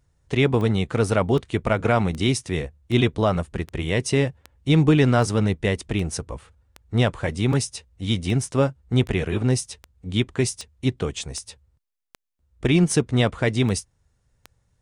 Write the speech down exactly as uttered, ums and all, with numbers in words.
требований к разработке программы действия или планов предприятия, им были названы пять принципов: необходимость, единство, непрерывность, гибкость и точность. Принцип необходимости.